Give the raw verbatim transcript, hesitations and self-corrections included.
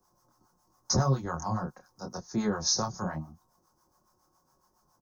Tell your heart that the fear of suffering